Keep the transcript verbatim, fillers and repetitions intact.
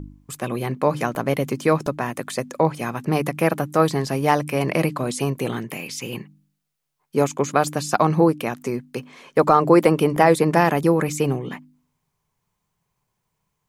Keskustelujen pohjalta vedetyt johtopäätökset ohjaavat meitä kerta toisensa jälkeen erikoisiin tilanteisiin. Joskus vastassa on huikea tyyppi, joka on kuitenkin täysin väärä juuri sinulle.